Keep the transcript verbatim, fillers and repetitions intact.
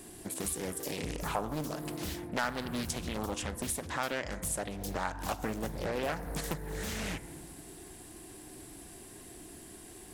This is a Halloween look. Now I'm going to be taking a little translucent powder and setting that upper lip area.